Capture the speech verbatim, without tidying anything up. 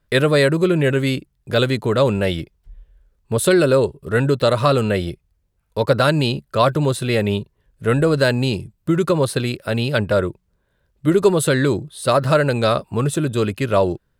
ఇరవై అడుగులు నిడివి గలవికూడా ఉన్నాయి. మొసళ్ళలో రెండు తరహాలున్నాయి. ఒకదాన్ని కాటుమొసలి అనీ, రెండవదాన్ని పిడుక మొసలి అనీ అంటారు. పిడుక మొసళ్ళు సాధారణంగా మనుషుల జోలికి రావు.